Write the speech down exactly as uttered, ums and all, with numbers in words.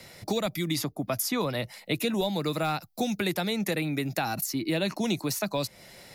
ancora più disoccupazione e che l'uomo dovrà completamente reinventarsi, e ad alcuni questa cosa